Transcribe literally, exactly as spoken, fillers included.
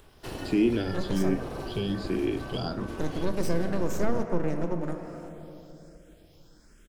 Sí, la, Creo que sí, sale. sí, sí, claro. Pero tú tienes que saber negociar o corriendo como no.